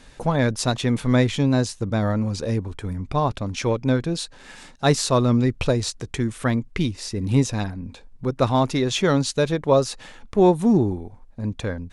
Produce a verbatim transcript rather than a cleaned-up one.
acquired such information as the Baron was able to impart on short notice, I solemnly placed the two-franc piece in his hand, with the hearty assurance that it was pour vous, and turned